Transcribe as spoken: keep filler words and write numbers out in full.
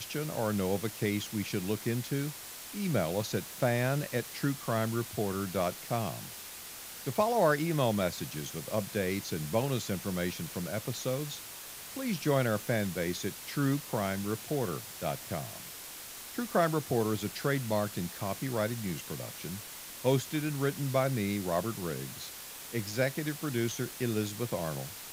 or know of a case we should look into? Email us at fan at true crime reporter dot com. To follow our email messages with updates and bonus information from episodes, please join our fan base at true crime reporter dot com. True Crime Reporter is a trademarked and copyrighted news production, hosted and written by me, Robert Riggs, executive producer Elizabeth Arnold,